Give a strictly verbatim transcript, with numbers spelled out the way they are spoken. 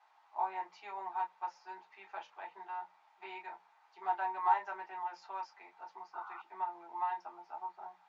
Orientierung hat, was sind vielversprechende Wege, die man dann gemeinsam mit den Ressorts geht. Das muss natürlich immer eine gemeinsame Sache sein.